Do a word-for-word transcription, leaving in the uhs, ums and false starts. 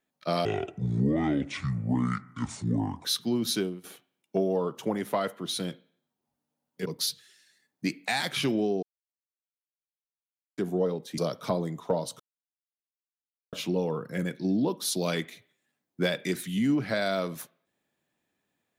Uh, royalty rate if we're exclusive or twenty-five percent. It looks the actual royalty uh, Calling Cross much lower, and it looks like that if you have